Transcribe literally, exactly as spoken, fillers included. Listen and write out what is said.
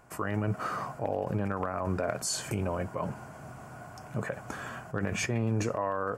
foramen, all in and around that sphenoid bone. Okay, we're going to change our